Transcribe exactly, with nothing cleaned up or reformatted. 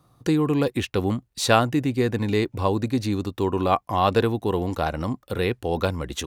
വാർത്തയോടുള്ള ഇഷ്ടവും ശാന്തിനികേതനിലെ ഭൗതികജീവിതത്തോടുള്ള ആദരവുകുറവും കാരണം റേ പോകാൻ മടിച്ചു.